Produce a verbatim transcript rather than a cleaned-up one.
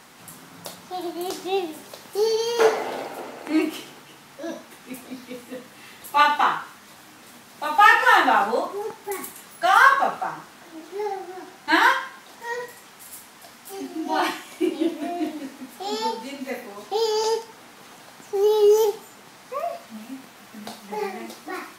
पापा पापा कहाँ है बाबू? कहाँ पापा? हाँ? दिन देखो